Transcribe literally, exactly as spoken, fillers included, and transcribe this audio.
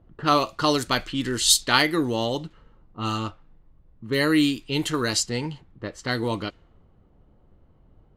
co colors by Peter Steigerwald. Uh, very interesting that Steigerwald got